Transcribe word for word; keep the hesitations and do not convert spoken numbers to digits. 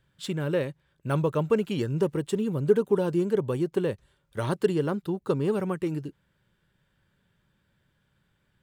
னால நம்ம கம்பெனிக்கு எந்த பிரச்சனையும் வந்துடக் கூடாதேங்கற பயத்துல ராத்திரியெல்லாம் தூக்கமே வர மாட்டேங்குது.